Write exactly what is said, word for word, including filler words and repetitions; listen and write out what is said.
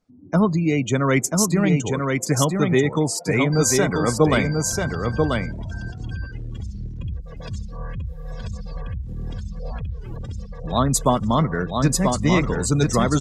L D A generates L D A steering torque generates to help the vehicle stay in the center of the lane. In the center of the lane. Blind spot monitor detects vehicles in the driver's